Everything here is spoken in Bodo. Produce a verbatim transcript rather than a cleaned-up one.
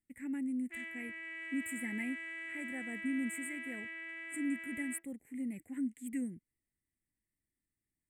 खामानिनि थाखाय मिथिजानाय हायद्राबादनि मोनसे जायगायाव जोंनि गोदान स्ट'र खुलिनायखौ आं गिदों।